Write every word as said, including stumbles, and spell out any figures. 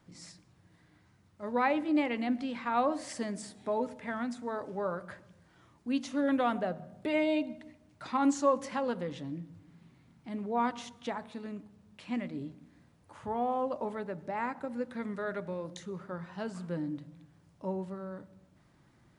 Arriving at an empty house since both parents were at work, we turned on the big console television and watched Jacqueline Kennedy crawl over the back of the convertible to her husband over